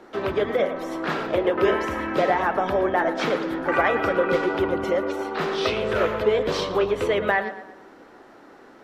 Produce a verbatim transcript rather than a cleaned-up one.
When your lips and the whips, better have a whole lot of chips, cause I ain't for no nigga giving tips. She's a bitch when you say man.